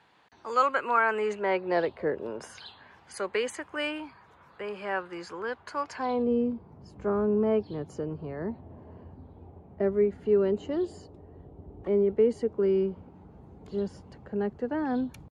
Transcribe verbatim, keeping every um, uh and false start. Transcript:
A little bit more on these magnetic curtains. So basically, they have these little tiny strong magnets in here every few inches, and you basically just connect it on